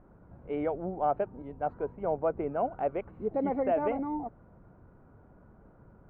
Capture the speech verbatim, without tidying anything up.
Et ou en fait, dans ce cas-ci, ils ont voté non avec... Il était majoritaire, non?